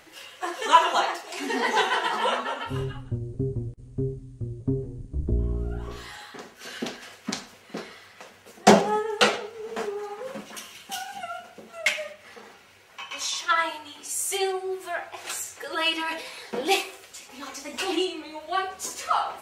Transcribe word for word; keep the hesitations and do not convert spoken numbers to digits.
Not quite. A shiny silver escalator lifted me onto the gleaming white top.